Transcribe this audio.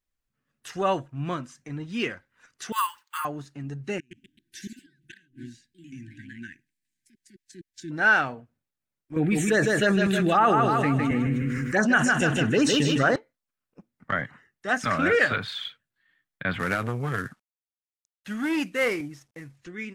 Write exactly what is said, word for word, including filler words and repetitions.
twelve months in a year, twelve hours in the day, twelve hours in the night. So now, when we, when we said seventy-two hours, hours that's not speculation, right? Right. That's no, clear. That's, that's, that's right out of the word. Three days and three